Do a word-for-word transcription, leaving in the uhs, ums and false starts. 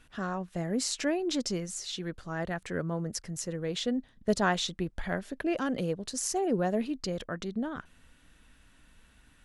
"How very strange it is," she replied after a moment's consideration, "that I should be perfectly unable to say whether he did or did not."